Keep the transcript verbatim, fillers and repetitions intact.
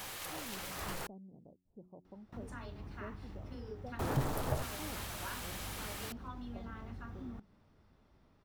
ใจนะคะคือทางแต่ว่ายังพอมีเวลานะคะ